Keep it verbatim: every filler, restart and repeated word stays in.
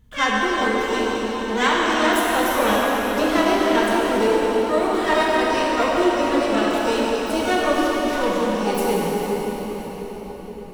খাদ্যমন্ত্রী রামবিলাস পাসওয়ান বিহারের গাজীপুরে করুণ হারাঘাটে অটল বিহারী বাজপেয়ী চিতাভস্ম বিসর্জন দিয়েছেন।